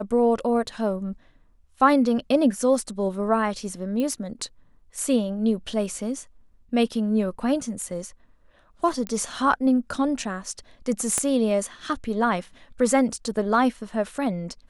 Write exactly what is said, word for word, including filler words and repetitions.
abroad or at home, finding inexhaustible varieties of amusement, seeing new places, making new acquaintances, what a disheartening contrast did Cecilia's happy life present to the life of her friend,